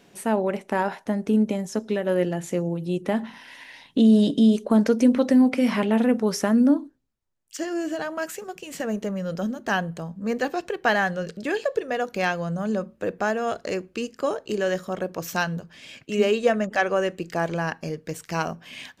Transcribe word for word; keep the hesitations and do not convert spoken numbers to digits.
El sabor está bastante intenso, claro, de la cebollita. ¿Y, y cuánto tiempo tengo que dejarla reposando? Se serán máximo quince, veinte minutos, no tanto. Mientras vas preparando, yo es lo primero que hago, ¿no? Lo preparo, eh, pico y lo dejo reposando. Y de ahí ya me encargo de picar la- el pescado.